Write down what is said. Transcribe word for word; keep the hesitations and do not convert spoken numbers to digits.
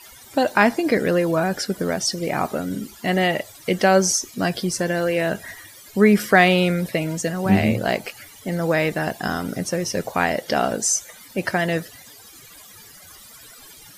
But I think it really works with the rest of the album, and it it does, like you said earlier, reframe things in a way, mm-hmm. like in the way that um, It's Oh So Quiet does. It kind of